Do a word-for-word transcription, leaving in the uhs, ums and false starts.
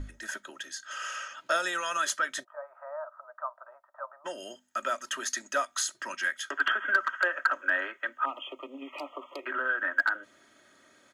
in difficulties. Earlier on, I spoke to Jay Hare from the company to tell me more about the Twisting Ducks project. Well, the Twisting Ducks Theatre Company, in partnership with Newcastle City Learning and